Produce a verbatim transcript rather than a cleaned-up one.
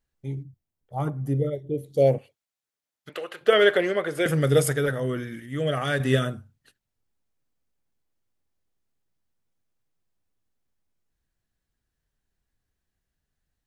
تعدي بقى تفطر. انت كنت بتعمل ايه؟ كان يومك ازاي في المدرسه كده او اليوم العادي يعني؟